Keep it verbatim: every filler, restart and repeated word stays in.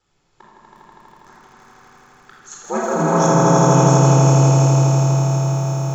Сколько можно